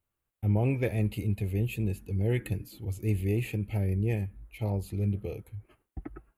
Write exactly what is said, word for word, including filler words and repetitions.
Among the anti-interventionist Americans was aviation pioneer Charles Lindbergh.